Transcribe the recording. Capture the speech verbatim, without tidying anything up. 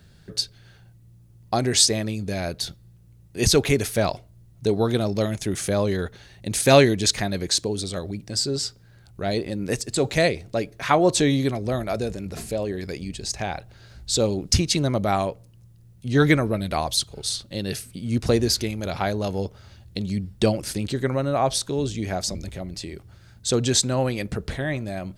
Understanding that it's okay to fail, that we're going to learn through failure, and failure just kind of exposes our weaknesses, right? And it's it's okay. Like, how else are you going to learn other than the failure that you just had? So teaching them about, you're going to run into obstacles. And if you play this game at a high level and you don't think you're going to run into obstacles, you have something coming to you. So just knowing and preparing them